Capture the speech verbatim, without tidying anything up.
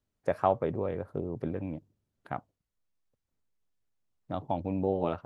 จะเข้าไปด้วยก็คือเป็นเรื่องนี้ครับแล้วของคุณโบล่ะครับ